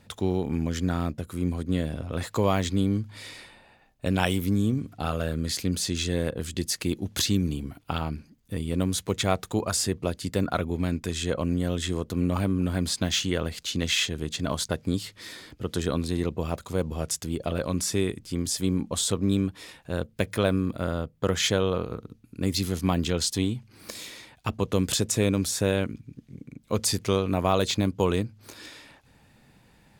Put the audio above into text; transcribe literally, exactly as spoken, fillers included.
možná takovým hodně lehkovážným, naivním, ale myslím si, že vždycky upřímným. A jenom zpočátku asi platí ten argument, že on měl život mnohem, mnohem snazší a lehčí než většina ostatních, protože on zdědil pohádkové bohatství, ale on si tím svým osobním peklem prošel nejdříve v manželství a potom přece jenom se ocitl na válečném poli.